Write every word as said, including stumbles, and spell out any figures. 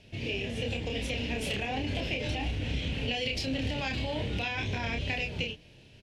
Eh, centros comerciales han cerrado en esta fecha. La Dirección del Trabajo va a caracterizar